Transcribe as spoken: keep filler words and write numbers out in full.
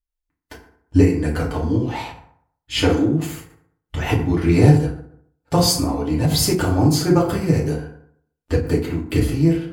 لأنك طموح شغوف، تحب الريادة، تصنع لنفسك منصب قيادة، تبتكر الكثير